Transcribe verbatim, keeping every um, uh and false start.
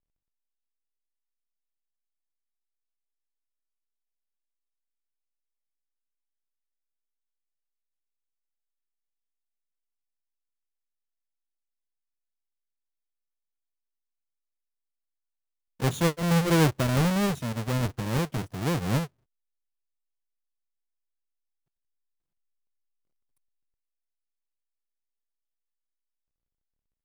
Son nombres para uno y significados para otro, está bien, ¿no?